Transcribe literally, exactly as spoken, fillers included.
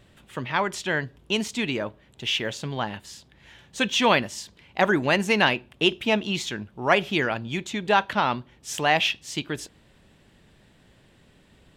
from Howard Stern in studio to share some laughs. So join us every Wednesday night, eight p.m. Eastern, right here on youtube.com slash secrets.